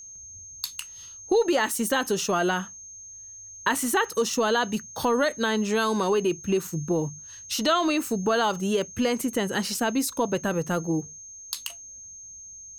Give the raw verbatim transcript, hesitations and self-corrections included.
Who be Asisat Oshoala? Asisat Oshoala be correct Nigerian woman wey dey play football. She don win Footballer of the Year plenty times and she sabi score better better goal.